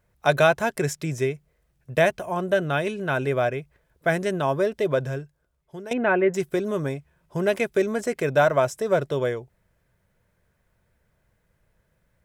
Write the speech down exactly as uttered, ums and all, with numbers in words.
Agatha Christie J death on the Nile नाले वारे पंहिंजे नॉविल ते ॿधल हुन ई नाले जी फ़िल्म में हुन खे फ़िल्म जे किरदार वास्ते वरितो वियो।